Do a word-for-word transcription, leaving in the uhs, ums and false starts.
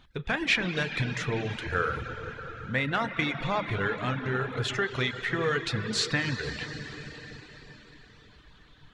The passion that controlled her may not be popular under a strictly Puritan standard.